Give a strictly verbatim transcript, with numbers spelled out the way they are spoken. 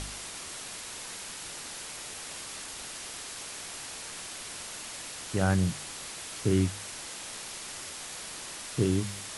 Yani keyif, keyif